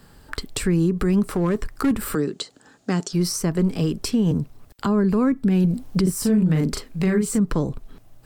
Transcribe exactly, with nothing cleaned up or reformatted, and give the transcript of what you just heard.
tree bring forth good fruit. Matthew seven eighteen. Our Lord made discernment very simple.